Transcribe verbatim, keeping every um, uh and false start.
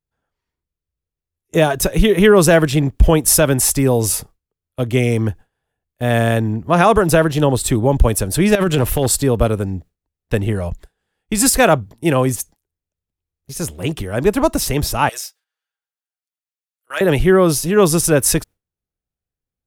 Yeah, t- Herro's averaging zero point seven steals a game, and well, Halliburton's averaging almost two, one point seven. So he's averaging a full steal better than than Herro. He's just got a, you know, he's he's just lankier. I mean, they're about the same size, right? I mean, Herro's Herro's listed at six.